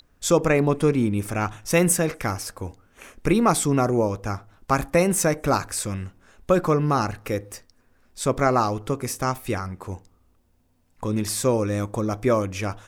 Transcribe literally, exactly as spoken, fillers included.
sopra i motorini fra, senza il casco. Prima su una ruota, partenza e clacson, poi col market, sopra l'auto che sta a fianco. Con il sole o con la pioggia,